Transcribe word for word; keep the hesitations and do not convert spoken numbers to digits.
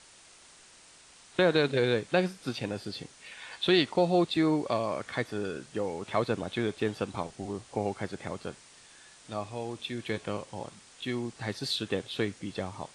对对对对，那个是之前的事情，所以过后就呃开始有调整嘛，就是健身跑步过后开始调整，然后就觉得哦，就还是十点睡比较好。